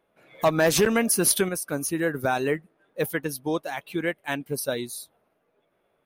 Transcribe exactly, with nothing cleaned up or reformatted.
A measurement system is considered valid if it is both accurate and precise.